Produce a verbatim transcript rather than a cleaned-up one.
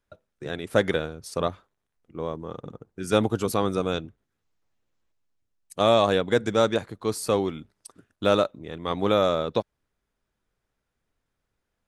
يعني فجرة الصراحة، اللي هو ما ازاي ما كنتش بسمعها من زمان. اه هي بجد بقى بيحكي قصة وال... لا لا يعني معمولة تحفة.